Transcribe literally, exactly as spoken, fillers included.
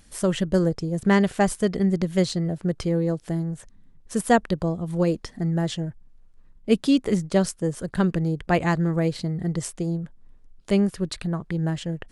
Sociability is manifested in the division of material things, susceptible of weight and measure. Equite is justice accompanied by admiration and esteem, things which cannot be measured.